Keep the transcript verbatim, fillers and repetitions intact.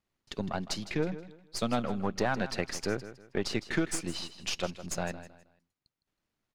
um antike, sondern um moderne Texte, welche kürzlich entstanden seien.